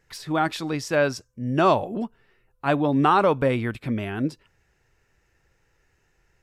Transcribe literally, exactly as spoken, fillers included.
who actually says, no, I will not obey your command.